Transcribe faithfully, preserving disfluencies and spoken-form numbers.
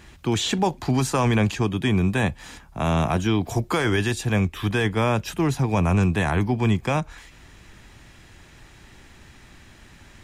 또 십억 부부싸움이란 키워드도 있는데 아, 아주 고가의 외제 차량 두 대가 추돌 사고가 나는데 알고 보니까